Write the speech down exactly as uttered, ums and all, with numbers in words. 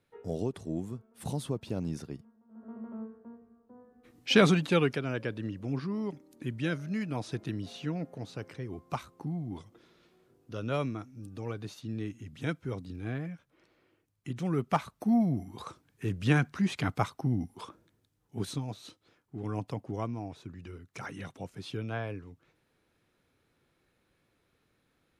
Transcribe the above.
On retrouve François-Pierre Nisery. Chers auditeurs de Canal Académie, bonjour et bienvenue dans cette émission consacrée au parcours d'un homme dont la destinée est bien peu ordinaire et dont le parcours est bien plus qu'un parcours, au sens où on l'entend couramment, celui de carrière professionnelle ou